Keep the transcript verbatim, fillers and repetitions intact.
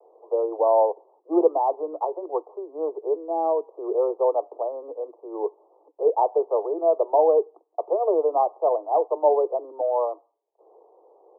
very well. You would imagine, I think we're two years in now to Arizona playing into, at this arena, the Mullet. Apparently they're not selling out the Mullet anymore.